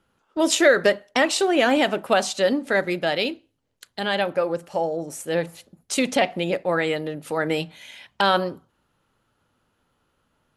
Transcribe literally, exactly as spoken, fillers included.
Well, sure, but actually, I have a question for everybody, and I don't go with polls. They're too technique oriented for me. Um,